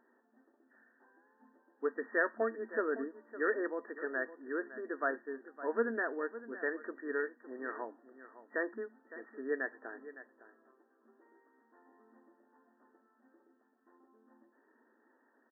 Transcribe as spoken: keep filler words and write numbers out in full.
With the SharePort utility, you're able to connect U S B devices over the network with any computer in your home. Thank you, and see you next time.